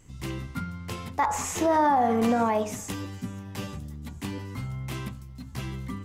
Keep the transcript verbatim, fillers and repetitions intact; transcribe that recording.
That's so nice.